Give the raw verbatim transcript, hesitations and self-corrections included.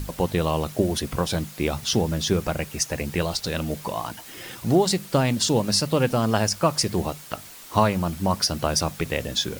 potilaalla kuusi prosenttia Suomen syöpärekisterin tilastojen mukaan. Vuosittain Suomessa todetaan lähes kaksituhatta haiman, maksan tai sappiteiden syöpää.